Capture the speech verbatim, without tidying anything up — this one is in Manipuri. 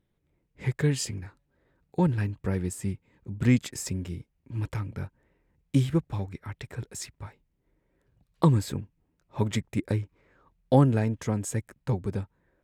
ꯍꯦꯀꯔꯁꯤꯡꯅ ꯑꯣꯟꯂꯥꯏꯟ ꯄ꯭ꯔꯥꯏꯚꯦꯁꯤ ꯕ꯭ꯔꯤꯆꯁꯤꯡꯒꯤ ꯃꯇꯥꯡꯗ ꯏꯕ ꯄꯥꯎꯒꯤ ꯑꯥꯔꯇꯤꯀꯜ ꯑꯁꯤ ꯄꯥꯏ, ꯑꯃꯁꯨꯡ ꯍꯧꯖꯤꯛꯇꯤ ꯑꯩ ꯑꯣꯟꯂꯥꯏꯟ ꯇ꯭ꯔꯥꯟꯖꯦꯛ ꯇꯧꯕꯗ